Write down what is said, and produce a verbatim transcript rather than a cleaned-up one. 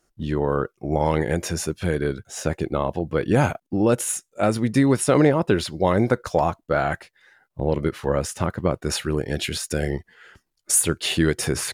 your long anticipated second novel. But yeah, let's, as we do with so many authors, wind the clock back a little bit for us. Talk about this really interesting, circuitous